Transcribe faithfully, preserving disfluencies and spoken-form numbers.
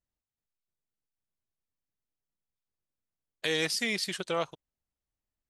Eh, sí, sí, yo trabajo.